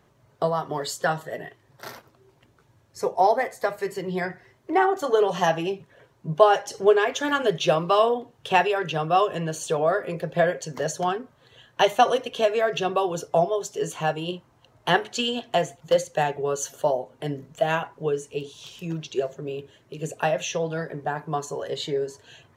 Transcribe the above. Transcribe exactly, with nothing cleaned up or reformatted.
a lot more stuff in it. So all that stuff fits in here. Now it's a little heavy, but when I tried on the Jumbo, Caviar Jumbo in the store and compared it to this one, I felt like the Caviar Jumbo was almost as heavy, empty as this bag was full. And that was a huge deal for me because I have shoulder and back muscle issues.